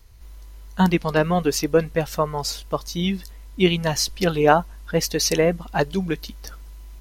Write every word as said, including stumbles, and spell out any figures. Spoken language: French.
Indépendamment de ses bonnes performances sportives, Irina Spîrlea reste célèbre à double titre.